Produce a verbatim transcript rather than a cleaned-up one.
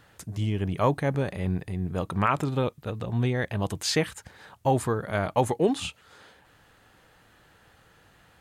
dieren die ook hebben en in welke mate dat dan weer en wat dat zegt over, uh, over ons.